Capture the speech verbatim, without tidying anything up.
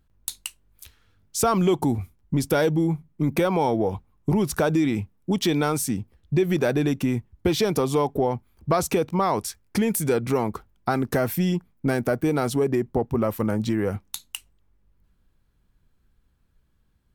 Sam Loco, Mister Ebu, Nkem Owo, Ruth Kadiri, Uche Nancy, David Adeleke, Patient Ozokwo, Basket Mouth, Clint the Drunk, and Kafi na entertainers where they popular for Nigeria.